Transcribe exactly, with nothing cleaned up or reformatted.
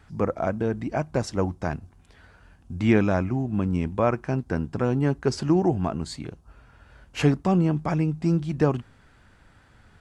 berada di atas lautan. Dia lalu menyebarkan tenteranya ke seluruh manusia. Syaitan yang paling tinggi darjat